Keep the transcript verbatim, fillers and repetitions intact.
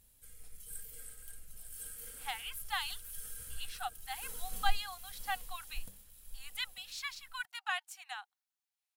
Harry styles এই সপ্তাহে মুম্বাইয়ে অনুষ্ঠান করবে, এ যে বিশ্বাসই করতে পারছি না।